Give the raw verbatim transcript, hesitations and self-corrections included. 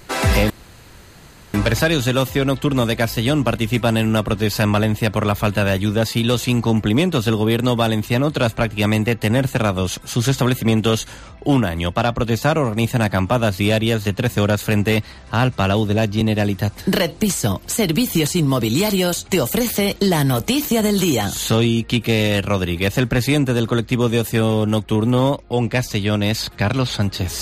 Empresarios del ocio nocturno de Castellón participan en una protesta en Valencia por la falta de ayudas y los incumplimientos del gobierno valenciano tras prácticamente tener cerrados sus establecimientos un año. Para protestar organizan acampadas diarias de trece horas frente al Palau de la Generalitat. Red Piso, Servicios Inmobiliarios, te ofrece la noticia del día. Soy Quique Rodríguez. El presidente del colectivo de ocio nocturno en Castellón es Carlos Sánchez.